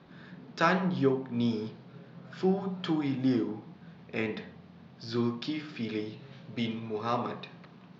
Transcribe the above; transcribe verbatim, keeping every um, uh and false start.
Tan Yeok Nee, Foo Tui Liew and Zulkifli Bin Mohamed